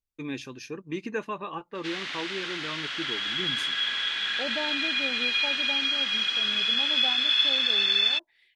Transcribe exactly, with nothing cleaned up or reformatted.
uyumaya çalışıyorum. Bir iki defa hatta rüyanın kaldığı yerden devam ettiği de oldu, biliyor musun? O bende de oluyor. Sadece bende olduğunu sanıyordum ama bende şöyle oluyor.